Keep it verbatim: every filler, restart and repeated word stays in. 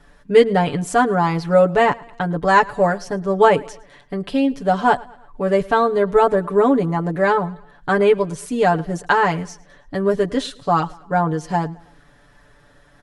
Midnight and Sunrise rode back on the black horse and the white, and came to the hut, where they found their brother groaning on the ground, unable to see out of his eyes, and with a dishcloth round his head.